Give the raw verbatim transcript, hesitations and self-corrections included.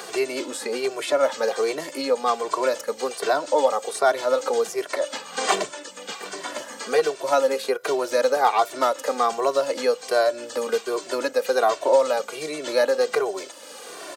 ديني وسيء مشرح مدحوينه إيو معمول كولات كبونتلان أو راكو صاري هذا الكوزيرك ميلونكو هذا ليش شركة وزارتها عافمات كمعمولها إيو دولة دولة فدرال كولا كهيري مقالة قروي